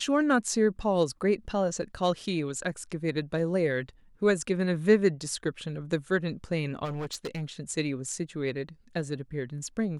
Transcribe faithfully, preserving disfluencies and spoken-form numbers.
Chor-Natsir Pal's great palace at Kalkhi was excavated by Layard, who has given a vivid description of the verdant plain on which the ancient city was situated, as it appeared in spring.